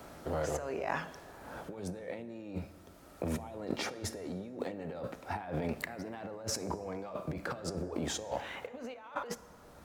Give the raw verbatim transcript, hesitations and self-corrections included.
Right. So yeah. Was there any violent traits that you ended up having as an adolescent growing up because of what you saw? It was the opposite.